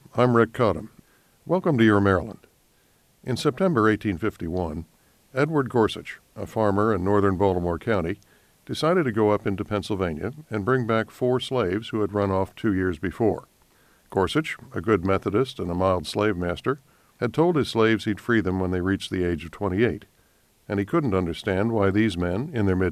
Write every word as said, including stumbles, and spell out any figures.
I'm Rick Cottam. Welcome to your Maryland. In September eighteen fifty-one, Edward Gorsuch, a farmer in northern Baltimore County, decided to go up into Pennsylvania and bring back four slaves who had run off two years before. Gorsuch, a good Methodist and a mild slave master, had told his slaves he'd free them when they reached the age of twenty-eight, and he couldn't understand why these men, in their mid